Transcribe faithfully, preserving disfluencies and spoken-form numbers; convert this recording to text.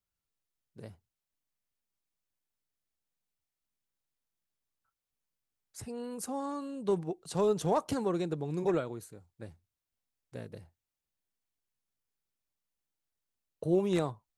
네. 생선도 뭐, 저는 정확히는 모르겠는데 먹는 걸로 알고 있어요. 네. 네네. 곰이요.